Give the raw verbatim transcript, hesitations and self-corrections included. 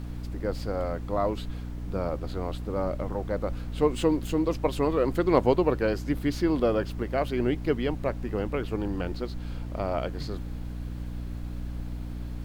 Estigues uh, claus de, de la nostra Roqueta. Són, són, són dues persones, hem fet una foto perquè és difícil d'explicar, de, o sigui, no hi cabien pràcticament perquè són immenses uh, aquestes